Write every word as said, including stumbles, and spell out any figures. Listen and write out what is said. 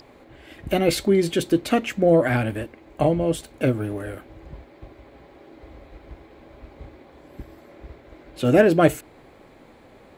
And I squeeze just a touch more out of it, almost everywhere. So that is my